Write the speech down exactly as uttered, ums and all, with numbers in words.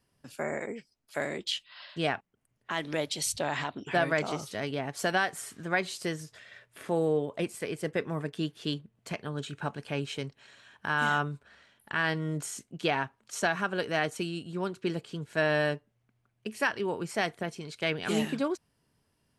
Ver- Verge. Yeah. And Register, I haven't heard of. The Register, yeah. So that's, the Register's for, it's it's a bit more of a geeky technology publication. Um, yeah. And yeah, so have a look there. So you, you want to be looking for exactly what we said, thirteen inch gaming. I mean, yeah. you could also